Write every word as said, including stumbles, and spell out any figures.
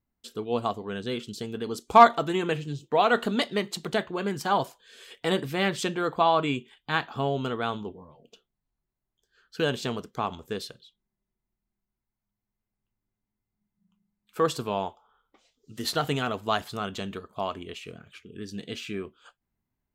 the World Health Organization, saying that it was part of the new administration's broader commitment to protect women's health and advance gender equality at home and around the world. So we understand what the problem with this is. First of all, the snuffing out of life is not a gender equality issue, actually. It is an issue